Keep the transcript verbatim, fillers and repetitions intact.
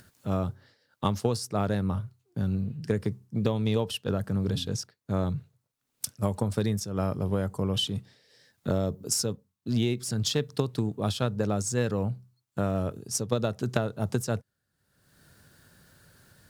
Uh, am fost la Rema, în, cred că în două mii optsprezece, dacă nu greșesc, uh, la o conferință la, la voi acolo și uh, să, ei, să încep totul așa de la zero, uh, să văd atâta, atâția